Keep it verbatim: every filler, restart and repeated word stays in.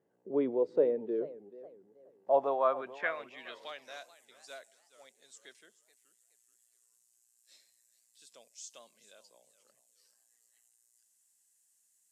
we will say and do. Although I would challenge you to find that exact point in Scripture. Just don't stump me, that's all.